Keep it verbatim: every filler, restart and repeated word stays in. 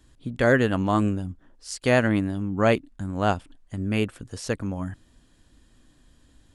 He darted among them, scattering them right and left, and made for the sycamore.